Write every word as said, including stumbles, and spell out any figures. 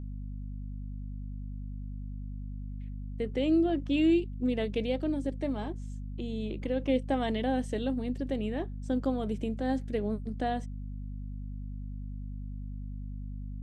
Te tengo aquí, mira, quería conocerte más y creo que esta manera de hacerlo es muy entretenida. Son como distintas preguntas